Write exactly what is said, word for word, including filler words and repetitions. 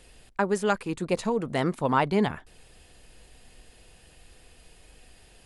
I was lucky to get hold of them for my dinner.